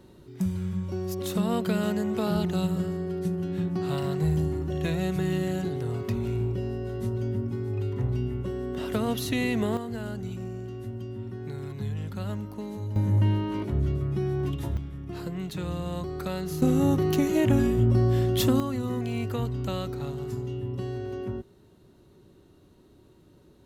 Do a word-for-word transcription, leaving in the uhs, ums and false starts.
스쳐가는 바람 하늘의 멜로디 말없이 멍하니 눈을 감고 한적한 숲길을 조용히 걷다가